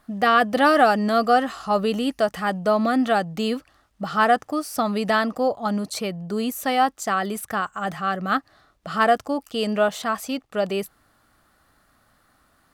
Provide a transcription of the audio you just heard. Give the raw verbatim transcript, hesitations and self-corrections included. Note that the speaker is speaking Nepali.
दादरा र नगर हवेली तथा दमन र दिव भारतको संविधानको अनुच्छेद दुई सय चालिसका आधारमा भारतको केन्द्रशासित प्रदेश।